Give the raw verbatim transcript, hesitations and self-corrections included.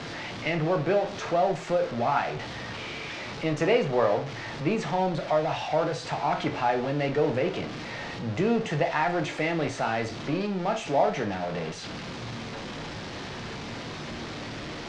and were built twelve foot wide. In today's world, these homes are the hardest to occupy when they go vacant, due to the average family size being much larger nowadays.